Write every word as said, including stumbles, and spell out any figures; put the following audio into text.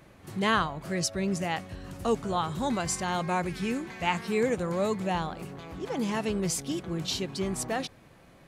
Now, Chris brings that Oklahoma-style barbecue back here to the Rogue Valley, even having mesquite wood shipped in special.